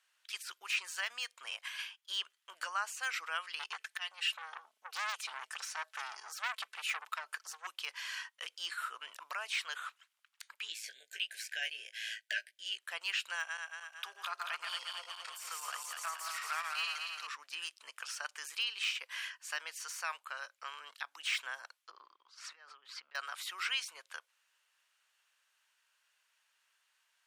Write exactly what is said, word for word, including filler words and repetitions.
птицы очень заметные, и голоса журавлей – это, конечно, удивительной красоты звуки, причем как звуки их брачных песен, ну, криков скорее, так и, конечно, то, как они танцевали. Танцы журавлей – это тоже удивительной красоты зрелище. Самец и самка обычно связывают себя на всю жизнь, это